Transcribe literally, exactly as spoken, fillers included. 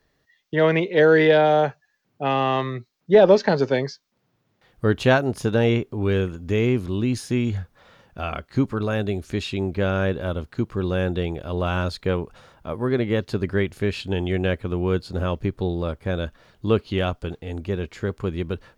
you know, in the area. Um, yeah, those kinds of things. We're chatting today with Dave Lisi, uh, Cooper Landing fishing guide out of Cooper Landing, Alaska. Uh, we're going to get to the great fishing in your neck of the woods and how people uh, kind of look you up and, and get a trip with you. But